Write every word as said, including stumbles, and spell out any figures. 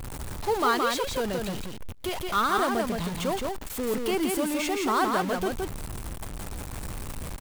હું માની શકતો નથી કે આ રમત ઢાંચો ફોર કે રિઝોલ્યુશનમાં રમતો